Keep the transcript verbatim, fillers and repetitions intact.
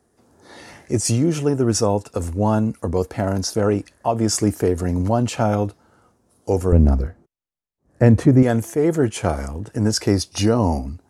It's usually the result of one or both parents very obviously favoring one child over another. And to the unfavored child, in this case Joan,